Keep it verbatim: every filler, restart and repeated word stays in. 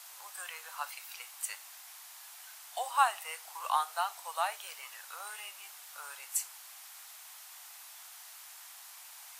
bu görevi hafifletti. O halde Kur'an'dan kolay geleni öğrenin, öğretin.